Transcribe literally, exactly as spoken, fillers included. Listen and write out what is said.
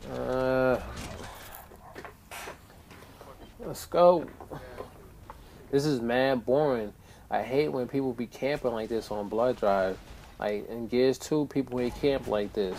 Uh, let's go. This is mad boring. I hate when people be camping like this on Blood Drive. Like in Gears two, people ain't camp like this.